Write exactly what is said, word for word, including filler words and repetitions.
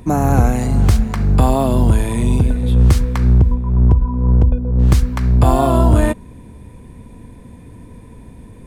Mine, always, always.